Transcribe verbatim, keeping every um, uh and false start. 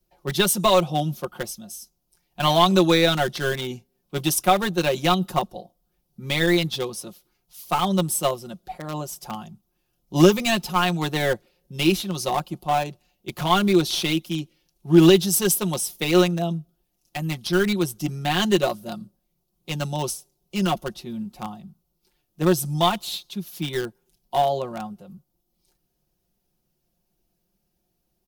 We're just about home for Christmas. And along the way on our journey, we've discovered that a young couple, Mary and Joseph, found themselves in a perilous time, living in a time where their nation was occupied, economy was shaky, religious system was failing them, and their journey was demanded of them in the most inopportune time. There was much to fear all around them.